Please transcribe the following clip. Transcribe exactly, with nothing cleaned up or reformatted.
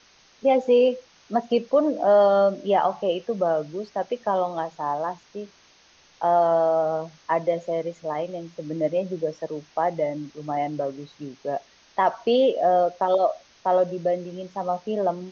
Iya sih, meskipun eh, ya oke itu bagus, tapi kalau nggak salah sih eh ada series lain yang sebenarnya juga serupa dan lumayan bagus juga. Tapi eh, kalau kalau dibandingin sama film,